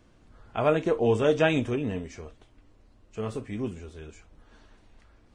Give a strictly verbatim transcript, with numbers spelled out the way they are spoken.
اولا که اوضاع جنگ اینطوری نمیشد، چون اصلا پیروز میشد سیدشون.